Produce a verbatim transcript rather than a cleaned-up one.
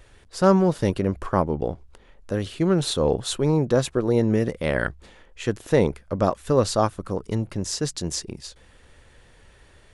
Some will think it improbable that a human soul swinging desperately in mid-air should think about philosophical inconsistencies.